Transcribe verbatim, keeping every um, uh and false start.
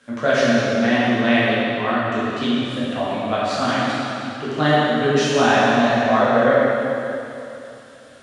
Impressions of the man who landed armed to the teeth and talking about science to plant the British flag on that barbed area.